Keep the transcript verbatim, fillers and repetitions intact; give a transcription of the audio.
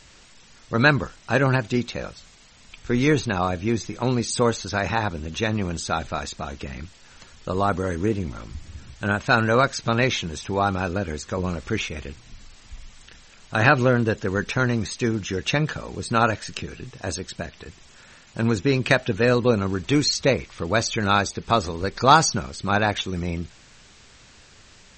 Remember, I don't have details. For years now, I've used the only sources I have in the genuine sci-fi spy game, the library reading room, and I found no explanation as to why my letters go unappreciated. I have learned that the returning Stu Jurchenko was not executed, as expected, and was being kept available in a reduced state for Western eyes to puzzle that Glasnost might actually mean